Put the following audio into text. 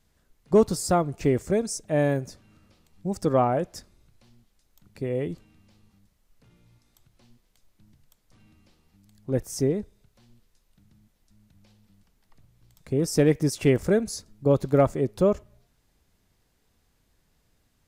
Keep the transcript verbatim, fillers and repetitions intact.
Go to some keyframes and move to right. Okay. Let's see. Okay, select these keyframes. Go to graph editor.